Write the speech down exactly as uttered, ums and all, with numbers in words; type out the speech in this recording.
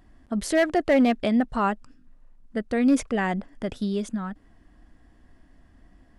Observe the turnip in the pot. The tern is glad that he is not.